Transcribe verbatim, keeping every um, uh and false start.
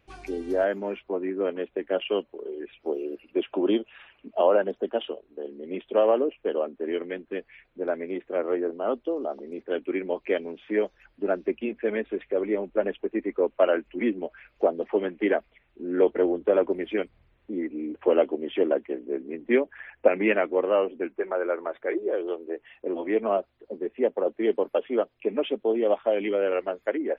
que ya hemos podido en este caso pues pues descubrir, ahora en este caso del ministro Ábalos, pero anteriormente de la ministra Reyes Maroto, la ministra de Turismo, que anunció durante quince meses que habría un plan específico para el turismo, cuando fue mentira. Lo preguntó a la Comisión y fue la Comisión la que desmintió. También acordados del tema de las mascarillas, donde el Gobierno decía por activa y por pasiva que no se podía bajar el I V A de las mascarillas,